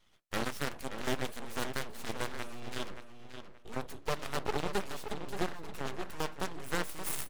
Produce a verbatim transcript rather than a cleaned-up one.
Maalesef Türkiye'deki güzeller şeylerle dinliyorum. YouTube'dan da onu da geçtim. Güzel ülkelerde kulaktan güzel ses